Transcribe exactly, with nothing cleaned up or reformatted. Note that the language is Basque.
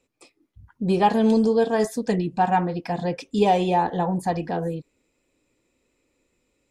Bigarren Mundu Gerra ez zuten ipar-amerikarrek ia-ia laguntzarik gabe iraun.